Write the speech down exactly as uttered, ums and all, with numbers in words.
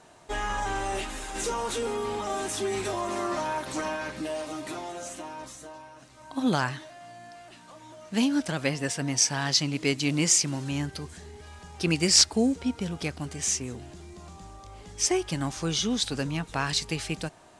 Olá, venho através dessa mensagem lhe pedir nesse momento que me desculpe pelo que aconteceu. Sei que não foi justo da minha parte ter feito